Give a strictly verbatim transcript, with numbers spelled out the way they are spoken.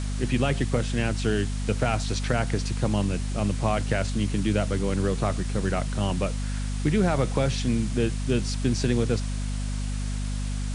if you'd like your question answered, the fastest track is to come on the on the podcast, and you can do that by going to real talk recovery dot com. But we do have a question that, that's been sitting with us